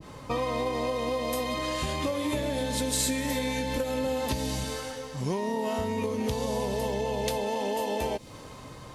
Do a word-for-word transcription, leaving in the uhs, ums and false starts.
Oh Yesus sipralah oh ang lunod.